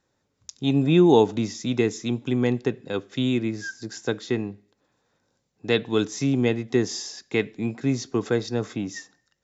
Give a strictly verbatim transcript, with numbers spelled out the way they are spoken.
In view of this, it has implemented a fee restriction that will see mediators get increased professional fees.